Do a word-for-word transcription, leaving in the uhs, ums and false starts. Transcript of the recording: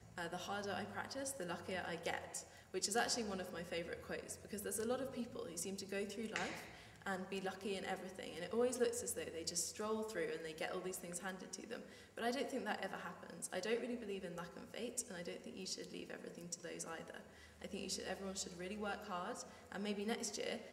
Uh, the harder I practice, the luckier I get, which is actually one of my favourite quotes, because there's a lot of people who seem to go through life and be lucky in everything, and it always looks as though they just stroll through and they get all these things handed to them. But I don't think that ever happens. I don't really believe in luck and fate, and I don't think you should leave everything to those either. I think you should, everyone should really work hard, and maybe next year